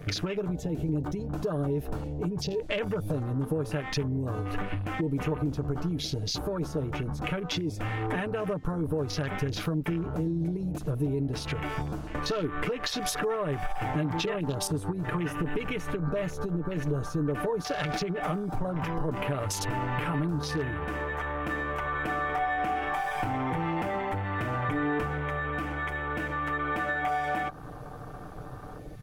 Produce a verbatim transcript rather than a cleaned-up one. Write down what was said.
We're going to be taking a deep dive into everything in the voice acting world. We'll be talking to producers, voice agents, coaches, and other pro voice actors from the elite of the industry. So click subscribe and join us as we quiz the biggest and best in the business in the Voice Acting Unplugged podcast, coming soon.